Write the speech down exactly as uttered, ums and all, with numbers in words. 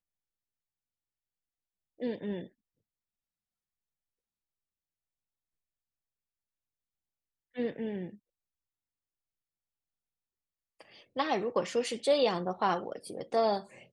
嗯嗯。嗯嗯。那如果说是这样的话，我觉得